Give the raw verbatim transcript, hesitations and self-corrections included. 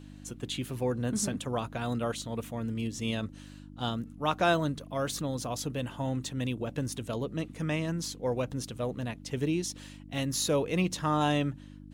that the chief of ordnance mm-hmm. sent to Rock Island Arsenal to form the museum. Um, Rock Island Arsenal has also been home to many weapons development commands or weapons development activities. And so anytime